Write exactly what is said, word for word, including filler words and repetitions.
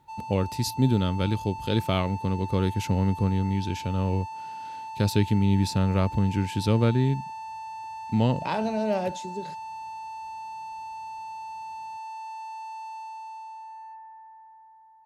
آرتیست میدونم، ولی خب خیلی فرق میکنه با کاری که شما میکنی و میوزیشن ها و کسایی که مینویسن رپ و اینجور چیزا. ولی ما فرق نداره هر چیزی.